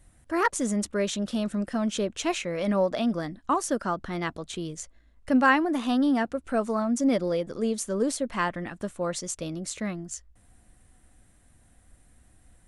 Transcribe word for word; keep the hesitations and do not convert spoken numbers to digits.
Perhaps his inspiration came from cone-shaped Cheshire in Old England, also called pineapple cheese, combined with the hanging up of provolones in Italy that leaves the looser pattern of the four sustaining strings.